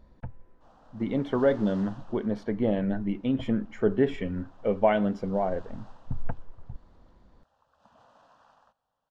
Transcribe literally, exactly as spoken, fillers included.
The interregnum witnessed again the ancient tradition of violence and rioting.